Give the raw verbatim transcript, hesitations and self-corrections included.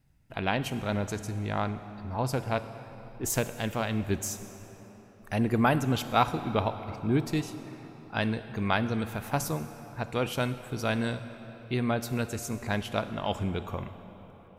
allein schon dreihundertsechzig Milliarden im Haushalt hat, ist halt einfach ein Witz. Eine gemeinsame Sprache überhaupt nicht nötig. Eine gemeinsame Verfassung hat Deutschland für seine ehemals hundertsechzehn Kleinstaaten auch hinbekommen.